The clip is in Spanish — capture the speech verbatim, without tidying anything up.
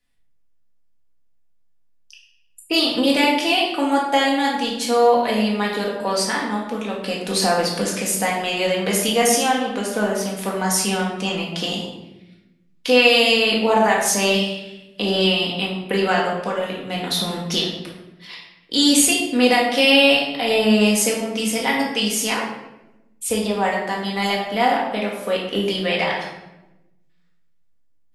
Sí, mira que como tal no han dicho eh, mayor cosa, ¿no? Por lo que tú sabes, pues que está en medio de investigación y pues toda esa información tiene que, que guardarse eh, en privado por al menos un tiempo. Y sí, mira que eh, según dice la noticia, se llevaron también a la empleada, pero fue liberada.